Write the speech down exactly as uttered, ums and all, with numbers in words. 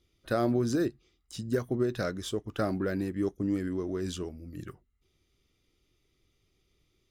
tambuze kijja kubeetaagisa okutambula n'ebyokunywa ebiweweeza omumiro.